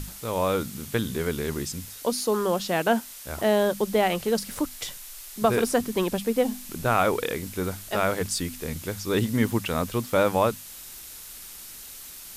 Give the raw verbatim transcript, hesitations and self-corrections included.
Det var veldig, veldig recent. Og så nå skjer det. Ja. Eh, og det er egentlig ganske fort. Bare det, for å sette ting i perspektiv. Det er jo egentlig det. Det er jo helt sykt egentlig. Så det gikk mye fortere enn jeg trodde, for jeg var...